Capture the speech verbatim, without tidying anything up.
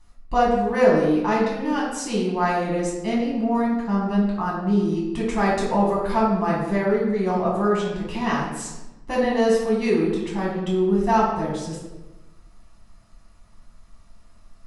But really, I do not see why it is any more incumbent on me to try to overcome my very real aversion to cats than it is for you to try to do without their society.